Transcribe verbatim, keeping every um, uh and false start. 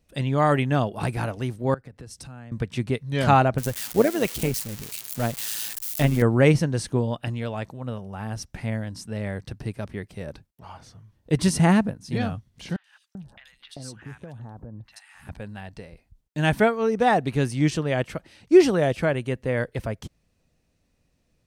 and you already know, well, I got to leave work at this time, but you get yeah. caught up in whatever the case may be, right? And you're racing to school, and you're like one of the last parents there to pick up your kid. Awesome. It just happens, you yeah, know. Sure. And it just, and so, it just happened so happened to happen that day. And I felt really bad because usually I try. Usually I try to get there if I can.